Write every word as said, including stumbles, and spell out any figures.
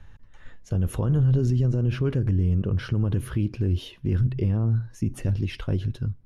Seine Freundin hatte sich an seine Schulter gelehnt und schlummerte friedlich, während er sie zärtlich streichelte.